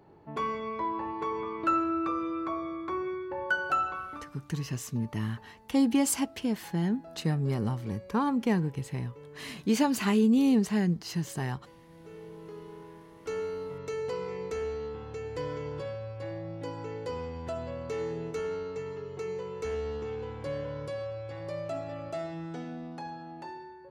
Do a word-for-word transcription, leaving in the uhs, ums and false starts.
두 곡 들으셨습니다. 케이비에스 해피 에프엠 주현미의 러브레터 함께하고 계세요. 이삼사이 님 사연 주셨어요.